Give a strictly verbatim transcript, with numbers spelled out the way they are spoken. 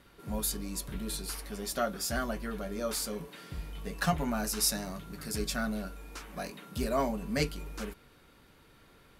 most of these producers, because they started to sound like everybody else, so they compromise the sound because they're trying to like get on and make it. But if